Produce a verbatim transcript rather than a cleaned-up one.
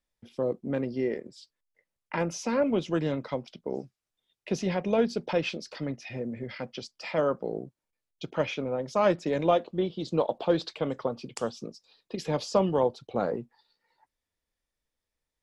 for many years. And Sam was really uncomfortable because he had loads of patients coming to him who had just terrible depression and anxiety. And like me, he's not opposed to chemical antidepressants. He thinks they have some role to play.